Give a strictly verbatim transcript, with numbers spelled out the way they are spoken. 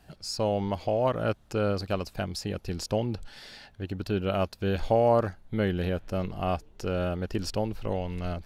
som har ett så kallat fem C-tillstånd, vilket betyder att vi har möjligheten att med tillstånd från